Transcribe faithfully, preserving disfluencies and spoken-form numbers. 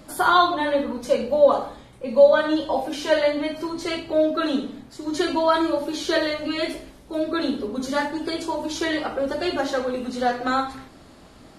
સાવ નાનકડું છે ગોવા. એ ગોવાની ઓફિશિયલ લેંગ્વેજ શું છે? કોંકણી. શું છે ગોવાની ઓફિશિયલ લેંગ્વેજ? કોંકણી. તો ગુજરાતની કઈ છે ઓફિશિયલ? આપણે તો કઈ ભાષા બોલી ગુજરાતમાં?